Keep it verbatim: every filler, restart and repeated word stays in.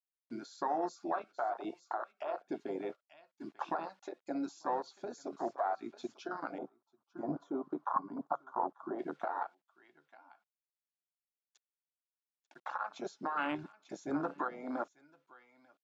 the soul's light body are activated and planted in the soul's physical body to germinate into becoming a co-creator God. The conscious mind is in the brain of